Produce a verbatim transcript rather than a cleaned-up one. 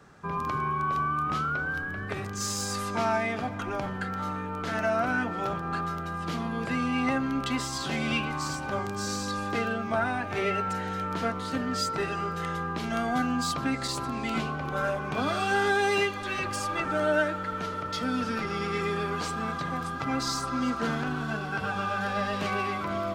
It's five o'clock and I walk through the empty streets. Thoughts fill my head, but then still no one speaks to me. My mind takes me back to the years that have passed me by.